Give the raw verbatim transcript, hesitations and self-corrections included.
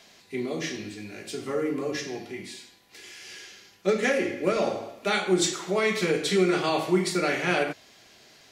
emotions in there. It's a very emotional piece. Okay, well, that was quite a two and a half weeks that I had.